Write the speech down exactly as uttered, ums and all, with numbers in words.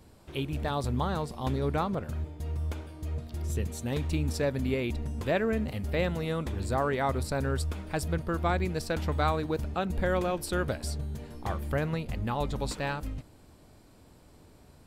eighty thousand miles on the odometer. Since nineteen seventy-eight, veteran and family-owned Rosari Auto Centers has been providing the Central Valley with unparalleled service. Our friendly and knowledgeable staff